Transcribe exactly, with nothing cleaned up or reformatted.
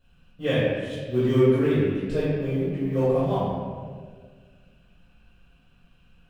Yes, will you agree to take me to Yokohama?